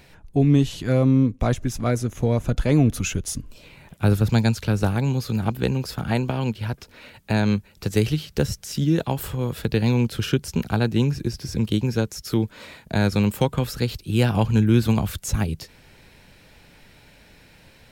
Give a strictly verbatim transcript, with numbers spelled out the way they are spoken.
um mich ähm, beispielsweise vor Verdrängung zu schützen? Also was man ganz klar sagen muss, so eine Abwendungsvereinbarung, die hat ähm, tatsächlich das Ziel, auch vor Verdrängung zu schützen. Allerdings ist es im Gegensatz zu äh, so einem Vorkaufsrecht eher auch eine Lösung auf Zeit.